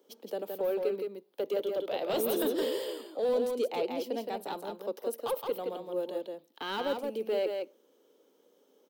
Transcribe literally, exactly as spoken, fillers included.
mit einer Folge, mit, bei der du dabei warst und, und die eigentlich für einen ganz anderen Podcast aufgenommen wurde. Aber die liebe